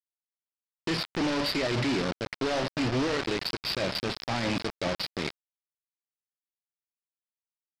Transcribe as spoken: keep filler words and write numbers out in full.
This promotes the ideal that wealth and worldly success are signs of God's favor.